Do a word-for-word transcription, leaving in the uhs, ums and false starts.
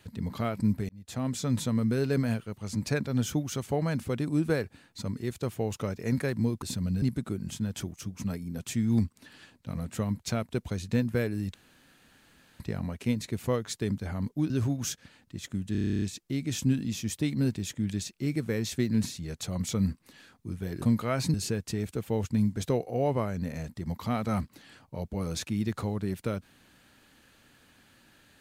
Demokraten Benny Thompson, som er medlem af Repræsentanternes Hus og formand for det udvalg, som efterforsker et angreb mod, som er nede i begyndelsen af to tusind og enogtyve. Donald Trump tabte præsidentvalget i det amerikanske folk stemte ham ud af hus. Det skyldtes ikke snyd i systemet, det skyldtes ikke valgsvindel, siger Thompson. Udvalget Kongressen sat til efterforskning består overvejende af demokrater. Oprøret skete kort efter,